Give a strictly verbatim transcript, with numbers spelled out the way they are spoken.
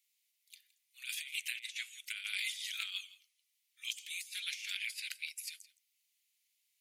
Una ferita ricevuta a Eylau lo spinse a lasciare il servizio.